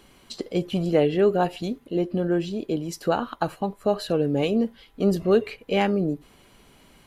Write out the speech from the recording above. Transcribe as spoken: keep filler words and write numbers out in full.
Licht étudie la géographie, l'ethnologie et l'histoire à Francfort-sur-le-Main, Innsbruck et à Munich.